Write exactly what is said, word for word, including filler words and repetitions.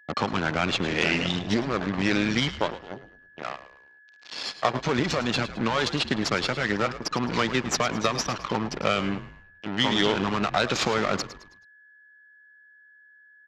Da kommt man ja gar nicht mehr. Ey, Junge, wie wir liefern. Ja. Apropos liefern, ich habe neulich nicht geliefert. Ich habe ja gesagt, es kommt immer jeden zweiten Samstag kommt ähm, ein Video, nochmal eine alte Folge als